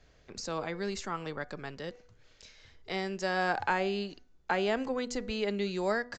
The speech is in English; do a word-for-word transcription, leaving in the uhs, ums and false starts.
So I really strongly recommend it. And uh, I I am going to be in New York